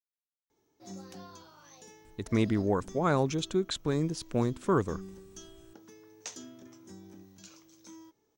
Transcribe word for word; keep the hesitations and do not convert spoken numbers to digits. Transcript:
It may be worthwhile just to explain this point further.